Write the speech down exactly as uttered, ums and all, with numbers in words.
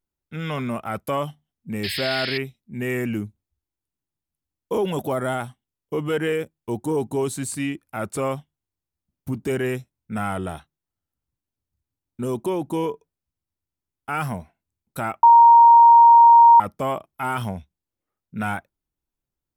nnụnụ atọ na-efegharị n'elu. O nwekwara obere okooko osisi atọ putere n'ala. N'okooko ahụ ka atọ ahụ